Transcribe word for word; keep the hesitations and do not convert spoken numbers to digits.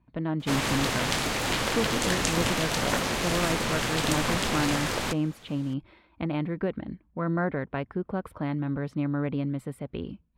happened on June twenty-first. School teachers Elizabeth Brooks, civil rights workers Douglas Warner, James Chaney, and Andrew Goodman were murdered by Ku Klux Klan members near Meridian, Mississippi.